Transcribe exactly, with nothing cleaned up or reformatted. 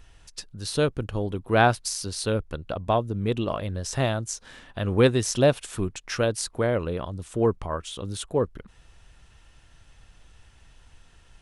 The serpent holder grasps the serpent above the middle in his hands, and with his left foot treads squarely on the foreparts of the scorpion.